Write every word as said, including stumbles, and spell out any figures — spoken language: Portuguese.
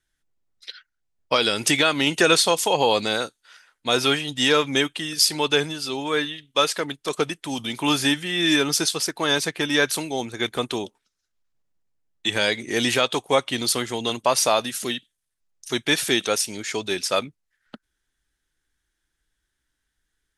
Olha, antigamente era só forró, né? Mas hoje em dia meio que se modernizou e basicamente toca de tudo. Inclusive, eu não sei se você conhece aquele Edson Gomes, aquele cantor de reggae. Ele já tocou aqui no São João do ano passado e foi, foi perfeito, assim, o show dele, sabe?